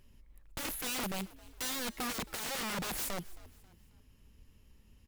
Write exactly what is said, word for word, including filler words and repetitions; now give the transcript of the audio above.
ਪਰ ਫਿਰ ਵੀ ਇਹ ਇੱਕ ਮਹਿਕਾਈ ਉਮੀਦ ਸੀ।